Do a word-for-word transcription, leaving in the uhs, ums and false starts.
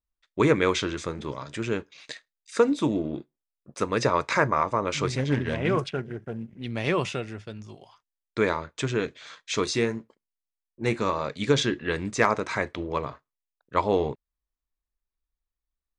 我也没有设置分组啊，就是分组怎么讲太麻烦了。首先是人没有设置分，你没有设置分组啊？对啊，就是首先那个一个是人加的太多了，然后